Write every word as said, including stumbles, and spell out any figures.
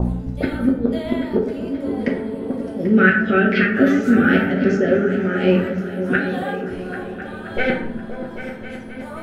My podcast, my episode, my my